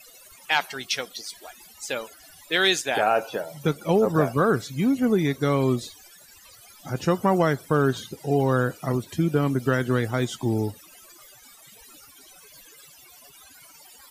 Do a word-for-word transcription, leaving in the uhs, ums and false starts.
after he choked his wife. So there is that. Gotcha. The old okay. reverse. Usually it goes, I choked my wife first, or I was too dumb to graduate high school.